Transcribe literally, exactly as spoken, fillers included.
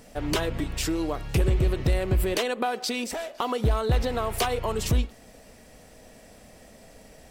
That might be true, I couldn't give a damn if it ain't about cheese. I'm a young legend, I don't fight on the street.